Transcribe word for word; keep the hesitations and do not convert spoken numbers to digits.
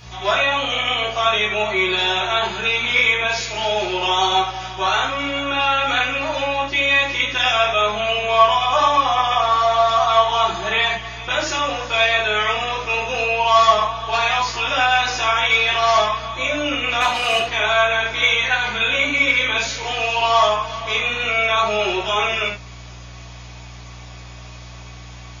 وينقلب إلى أهله مسرورا وأما من أوتي كتابه وراء ظهره فسوف يدعو ثبورا ويصلى سعيرا إنه كان في أهله مسرورا إنه ظن